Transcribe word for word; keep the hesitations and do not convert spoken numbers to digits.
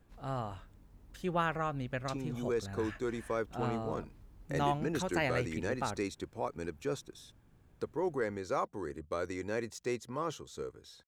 เออพี่ว่ารอบนี้เป็นรอบที่หกแล้วนะน้องเข้าใจอะไรผิดหรือเปล่า The program is operated by the United States Marshal Service